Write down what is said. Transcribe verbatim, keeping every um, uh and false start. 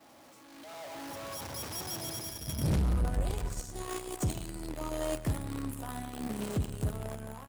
You're exciting, boy, come find me.